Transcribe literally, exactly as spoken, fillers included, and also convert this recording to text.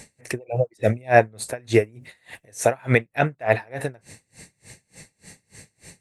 كده اللي هو بيسميها النوستالجيا دي، الصراحة من أمتع الحاجات إنك